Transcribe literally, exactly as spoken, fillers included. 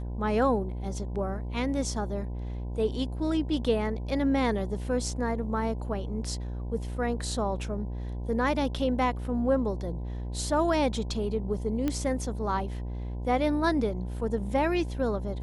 my own, as it were, and this other, they equally began in a manner the first night of my acquaintance with Frank Saltram, the night I came back from Wimbledon, so agitated with a new sense of life that in London, for the very thrill of it,